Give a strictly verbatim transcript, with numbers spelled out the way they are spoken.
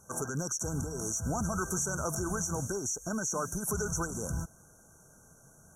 For the next ten days, one hundred percent of the original base M S R P for their trade-in.